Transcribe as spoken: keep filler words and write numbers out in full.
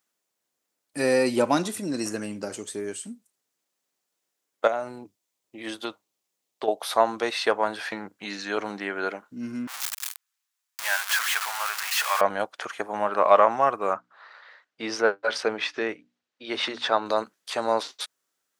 Eee, yabancı filmler izlemeyi mi daha çok seviyorsun? Ben yüzde doksan beş yabancı film izliyorum diyebilirim. Hı hı. Yani Türk yapımlarıyla hiç aram yok. Türk yapımlarıyla aram var da izlersem işte Yeşilçam'dan Kemal